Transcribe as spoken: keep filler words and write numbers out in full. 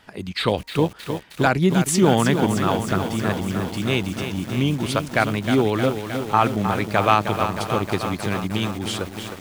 e diciotto, la riedizione con una ottantina di minuti inediti di Mingus at Carnegie Hall, album ricavato da una storica esibizione di Mingus